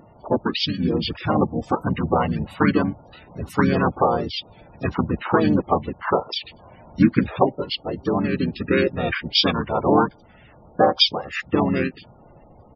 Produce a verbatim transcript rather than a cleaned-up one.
corporate C E Os accountable for undermining freedom and free enterprise and for betraying the public trust. You can help us by donating today at national center dot org backslash donate.